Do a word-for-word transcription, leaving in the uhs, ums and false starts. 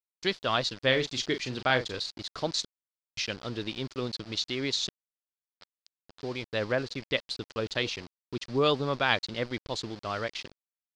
Drift ice of various descriptions about us is constantly under the influence of mysterious according to their relative depths of flotation, which whirl them about in every possible direction.